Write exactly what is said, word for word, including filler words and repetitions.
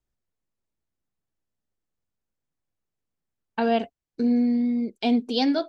A ver, mm, entiendo